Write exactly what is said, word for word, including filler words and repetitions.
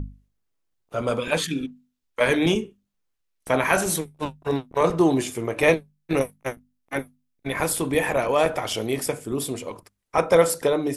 فما بقاش ال- فاهمني. فانا حاسس إن رونالدو مش في مكانه، يعني حاسه بيحرق وقت عشان يكسب فلوس مش اكتر. حتى نفس الكلام